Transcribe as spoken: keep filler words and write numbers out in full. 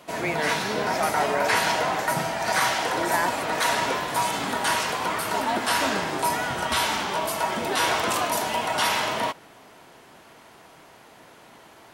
Greeners on our road.